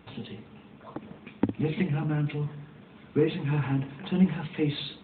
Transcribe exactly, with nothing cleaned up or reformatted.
Lifting her mantle, raising her hand, turning her face